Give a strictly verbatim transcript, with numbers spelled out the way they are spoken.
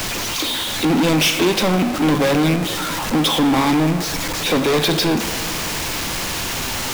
In ihren späteren Novellen und Romanen verwertete